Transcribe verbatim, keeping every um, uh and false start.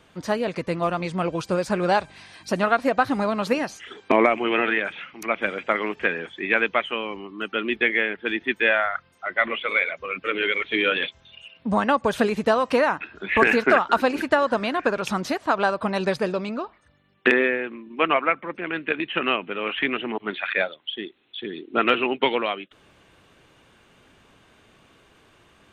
Y al que tengo ahora mismo el gusto de saludar. Señor García-Paje, muy buenos días. Hola, muy buenos días. Un placer estar con ustedes. Y ya de paso me permite que felicite a, a Carlos Herrera por el premio que recibió ayer. Bueno, pues felicitado queda. Por cierto, ¿ha felicitado también a Pedro Sánchez? ¿Ha hablado con él desde el domingo? Eh, bueno, hablar propiamente dicho no, pero sí nos hemos mensajeado. Sí, sí. Bueno, es un poco lo habitual.